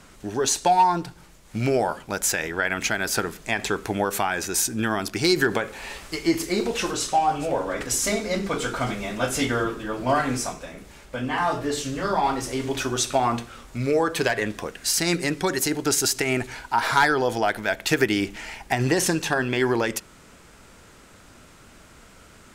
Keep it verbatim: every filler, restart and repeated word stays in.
respond more, let's say, right? I'm trying to sort of anthropomorphize this neuron's behavior, but it's able to respond more, right? The same inputs are coming in. Let's say you're, you're learning something, but now this neuron is able to respond more to that input. Same input, it's able to sustain a higher level of activity, and this in turn may relate